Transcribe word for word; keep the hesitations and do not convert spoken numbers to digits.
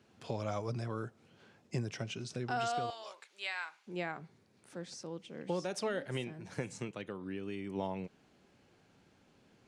pull it out when they were in the trenches. They would oh, just be able to look. Yeah. Yeah. For soldiers. Well, that's where, I mean, it's like a really long